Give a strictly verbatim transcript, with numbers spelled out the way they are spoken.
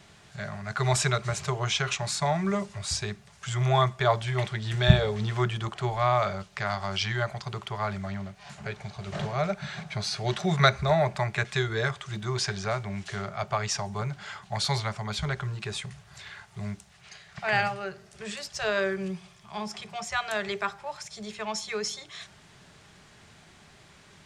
On a commencé notre master recherche ensemble. On s'est plus ou moins perdu, entre guillemets, au niveau du doctorat, car j'ai eu un contrat doctoral et Marion n'a pas eu de contrat doctoral. Puis on se retrouve maintenant en tant qu'A T E R, tous les deux au CELSA, donc à Paris-Sorbonne, en sciences de l'information et de la communication. Donc, voilà, alors, juste euh, en ce qui concerne les parcours, ce qui différencie aussi...